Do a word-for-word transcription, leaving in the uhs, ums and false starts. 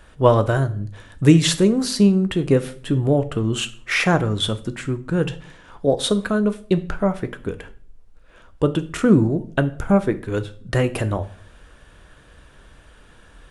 Well then, these things seem to give to mortals shadows of the true good, or some kind of imperfect good. But the true and perfect good they cannot.